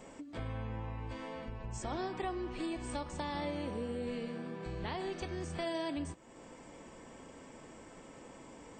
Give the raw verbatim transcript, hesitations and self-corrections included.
สอตรมเพียบสอกใสได้จันเสน